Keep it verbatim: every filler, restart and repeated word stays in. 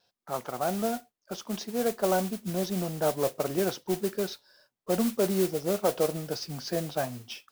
D'altra banda, es considera que l'àmbit no és inundable per lleres públiques per un període de retorn de cinc-cents anys.